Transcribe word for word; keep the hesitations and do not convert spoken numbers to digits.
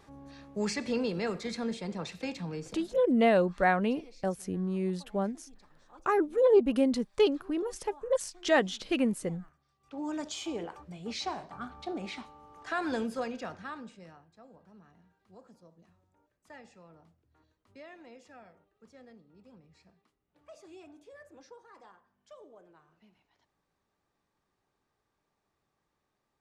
五十平米没有支撑的悬挑是非常危险。Do you know, Brownie? Elsie mused once. I really begin to think we must have misjudged Higginson. 多了去了，没事儿的啊，真没事儿。他们能做，你找他们去啊，找我干嘛呀？我可做不了。再说了，别人没事儿，不见得你一定没事儿。哎，小叶，你听他怎么说话的？咒我呢吧？别别别。